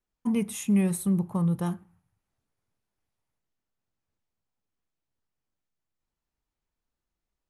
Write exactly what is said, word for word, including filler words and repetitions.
Ne düşünüyorsun bu konuda?